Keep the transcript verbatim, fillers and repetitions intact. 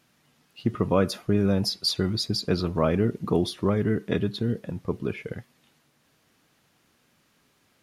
He provides freelance services as a writer, ghostwriter, editor, and publisher.